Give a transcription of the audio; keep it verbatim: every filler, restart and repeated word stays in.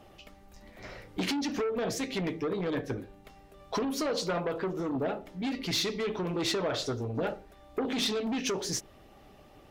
İkinci problem ise kimliklerin yönetimi. Kurumsal açıdan bakıldığında bir kişi bir kurumda işe başladığında o kişinin birçok sistem